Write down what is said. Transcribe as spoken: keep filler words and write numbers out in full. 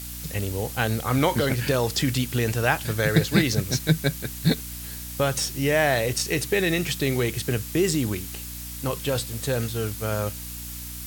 anymore, and I'm not going to delve too deeply into that for various reasons. But yeah, it's it's been an interesting week. It's been a busy week, not just in terms of uh,